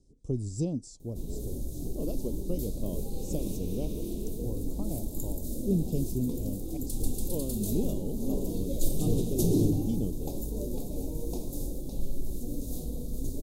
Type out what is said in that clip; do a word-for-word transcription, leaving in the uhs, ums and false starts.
presents what it states. Oh, that's what Frege called sentencing record. Or Carnap called intention and extension. Or Mill called connotation and denotation.